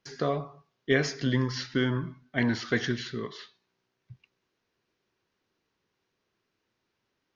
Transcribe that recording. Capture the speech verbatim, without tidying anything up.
Erstlingsfilm eines Regisseurs.